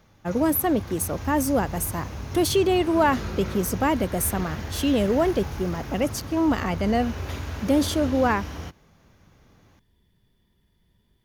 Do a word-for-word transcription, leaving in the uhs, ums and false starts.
ruwan sama ke sauka zuwa ƙasa. To shi dai ruwa da ke zuba daga sama shine ruwan da ke maƙare cikin ma'adanan danshin ruwa